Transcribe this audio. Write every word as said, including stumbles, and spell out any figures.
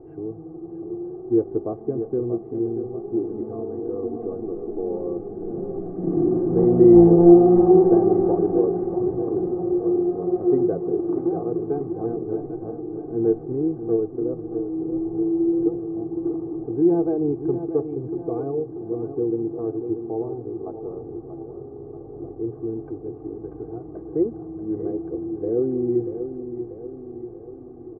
Sure. We have Sebastian yeah, still in the team, who's a guitar maker who joins us for mainly standing bodywork. I think that's it. Yeah, that's Ben. Yeah. And it's me, so it's the left. Good. So do you have any construction style when building guitars that you follow? Like, a, like influences that you, that you have? I think we make a very, very